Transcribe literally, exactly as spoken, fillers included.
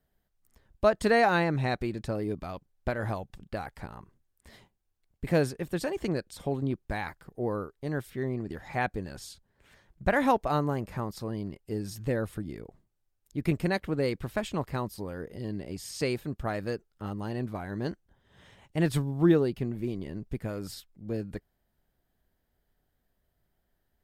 But today I am happy to tell you about BetterHelp dot com. Because if there's anything that's holding you back or interfering with your happiness, BetterHelp Online Counseling is there for you. You can connect with a professional counselor in a safe and private online environment, and it's really convenient because with the